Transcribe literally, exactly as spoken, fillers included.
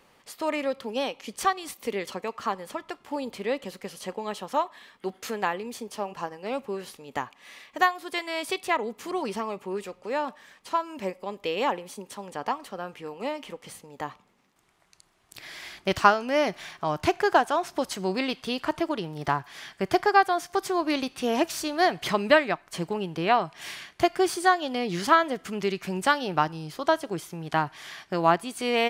스토리를 통해 귀차니스트를 저격하는 설득 포인트를 계속해서 제공하셔서 높은 알림 신청 반응을 보여줬습니다. 해당 소재는 씨티알 오 퍼센트 이상을 보여줬고요. 천백 원대의 알림 신청자당 전환 비용을 기록했습니다. 네, 다음은 어, 테크 가전 스포츠 모빌리티 카테고리입니다. 그 테크 가전 스포츠 모빌리티의 핵심은 변별력 제공인데요. 테크 시장에는 유사한 제품들이 굉장히 많이 쏟아지고 있습니다. 그 와디즈의